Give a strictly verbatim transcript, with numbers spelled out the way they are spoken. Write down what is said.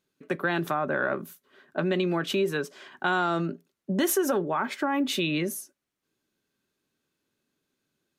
the grandfather of, of many more cheeses. Um, this is a wash drying cheese.